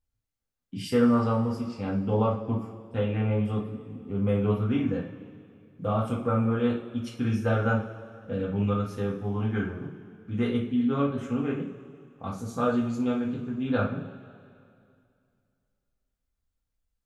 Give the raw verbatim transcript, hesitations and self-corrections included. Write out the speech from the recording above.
işlerin azalması için, yani dolar kur T L mevzuatı, mevzuatı değil de daha çok ben böyle iç krizlerden e, bunların sebep olduğunu görüyorum. Bir de ek bilgi olarak da şunu vereyim. Aslında sadece bizim memlekette değil abi.